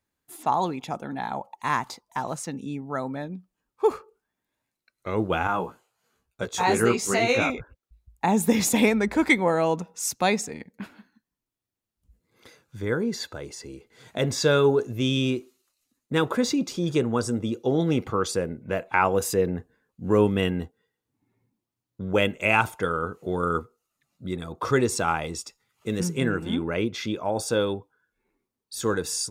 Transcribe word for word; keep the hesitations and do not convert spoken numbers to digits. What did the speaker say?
follow each other now at Allison E. Roman. Whew. Oh, wow. A Twitter as they breakup. Say, as they say in the cooking world, spicy. Very spicy. And so the now Chrissy Teigen wasn't the only person that Allison Roman went after or, you know, criticized in this mm-hmm. interview, right? She also sort of